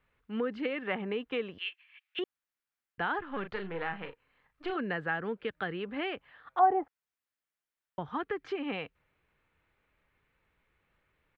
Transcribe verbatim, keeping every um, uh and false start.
मुझे रहने के लिए एक शानदार होटल मिला है जो नज़ारों के करीब है और इस बहुत अच्छे हैं।